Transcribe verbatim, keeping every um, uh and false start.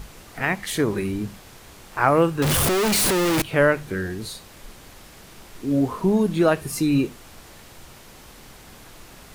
actually, out of the Toy Story characters, who would you like to see